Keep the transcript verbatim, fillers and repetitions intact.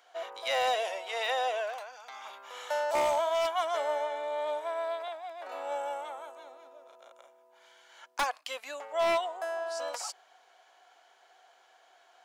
Yeah, yeah. Oh, I'd give you roses.